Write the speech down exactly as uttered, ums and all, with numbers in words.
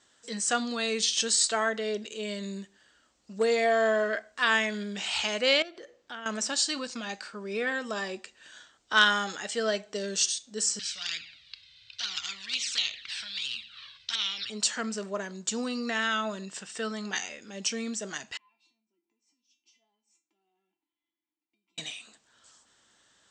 in some ways just started in where I'm headed, um, especially with my career. Like, um, I feel like there's this is like uh, a reset for me um, in terms of what I'm doing now and fulfilling my my dreams and my passions.